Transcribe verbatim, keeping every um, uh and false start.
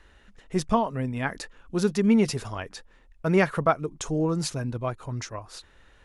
His partner in the act was of diminutive height, and the acrobat looked tall and slender by contrast.